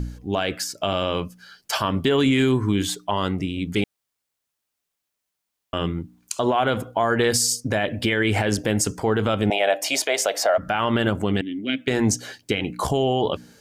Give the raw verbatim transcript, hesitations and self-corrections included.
likes of Tom Bilyeu, who's on the um, a lot of artists that Gary has been supportive of in the N F T space, like Sarah Bauman of Women in Weapons, Danny Cole of